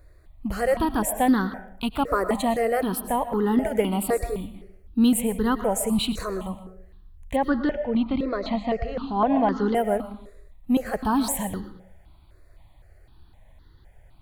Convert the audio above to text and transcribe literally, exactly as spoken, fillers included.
भारतात असताना एका पादचाऱ्याला रस्ता ओलांडू देण्यासाठी मी झेब्रा क्रॉसिंगशी थांबलो. त्याबद्दल कोणीतरी माझ्यासाठी हॉर्न वाजवल्यावर मी हताश झालो.